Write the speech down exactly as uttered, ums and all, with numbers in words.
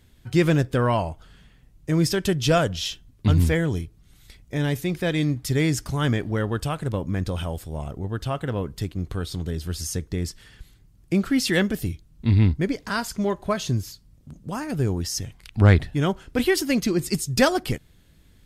giving it their all. And we start to judge unfairly. Mm-hmm. And I think that in today's climate where we're talking about mental health a lot, where we're talking about taking personal days versus sick days, increase your empathy. Mm-hmm. Maybe ask more questions. Why are they always sick? Right. You know, but here's the thing too. It's, it's delicate.